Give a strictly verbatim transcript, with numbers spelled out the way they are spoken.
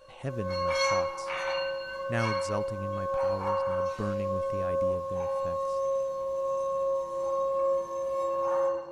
heaven in my thoughts, now exulting in my powers, now burning with the idea of their effects.